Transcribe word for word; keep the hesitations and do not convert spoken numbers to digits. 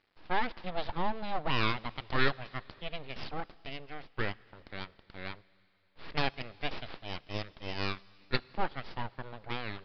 First, he was only aware that the dog was repeating his short, dangerous breath from time to time, snapping viciously at the empty air, and put herself on the ground.